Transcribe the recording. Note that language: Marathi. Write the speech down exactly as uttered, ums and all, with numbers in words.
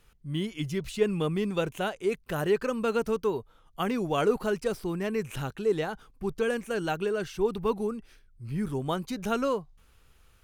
मी इजिप्शियन ममींवरचा एक कार्यक्रम बघत होतो आणि वाळूखालच्या सोन्याने झाकलेल्या पुतळ्यांचा लागलेला शोध बघून मी रोमांचित झालो.